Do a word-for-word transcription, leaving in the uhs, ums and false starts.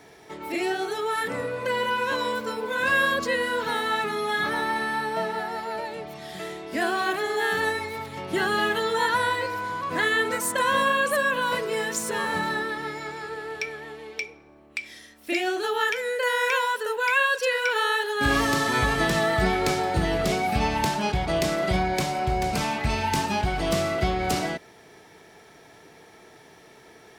Feel the wonder of the world, you are alive. You're alive, you're alive, and the stars are on your side. Feel the wonder of the world, you are alive.